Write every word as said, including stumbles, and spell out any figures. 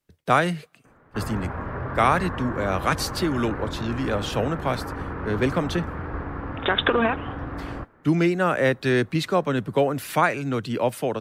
dig, Christine Garde. Du er retsteolog og tidligere sognepræst. Velkommen til. Tak skal du have. Du mener, at biskopperne begår en fejl, når de opfordrer